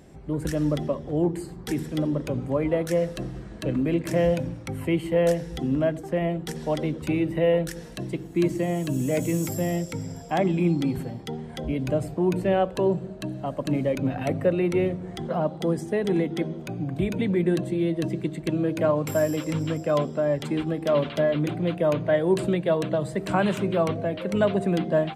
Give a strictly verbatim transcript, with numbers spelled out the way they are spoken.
दूसरे नंबर पर ओट्स, तीसरे नंबर पर बॉइल्ड एग है, फिर मिल्क है, फिश है, नट्स हैं, कॉटेज चीज़ है, चिकपीस हैं, लेटिन्स हैं एंड लीन बीफ हैं। ये दस फ्रूट्स हैं, आपको आप अपनी डाइट में ऐड कर लीजिए। आपको इससे रिलेटिव डीपली वीडियो चाहिए, जैसे कि चिकन में क्या होता है, लेटिन्स में क्या होता है, चीज़ में क्या होता है, मिल्क में क्या होता है, ओट्स में क्या होता है, उससे खाने से क्या होता है, कितना कुछ मिलता है।